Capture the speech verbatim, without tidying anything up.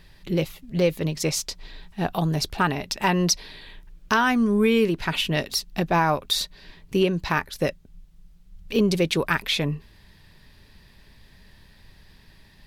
live, live and exist uh, on this planet. And I'm really passionate about the impact that individual action